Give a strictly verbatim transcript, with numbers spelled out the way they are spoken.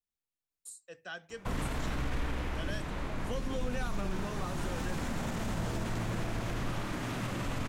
انت هتجيب ثلاثة فضل ونعمة من الله عز وجل.